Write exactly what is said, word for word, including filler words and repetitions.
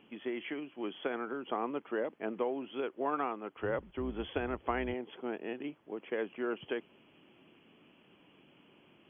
these issues with senators on the trip and those that weren't on the trip through the Senate Finance Committee, which has jurisdiction